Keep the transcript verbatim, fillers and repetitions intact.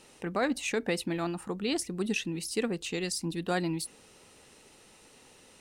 прибавить еще пять миллионов рублей, если будешь инвестировать через индивидуальный инвестиционный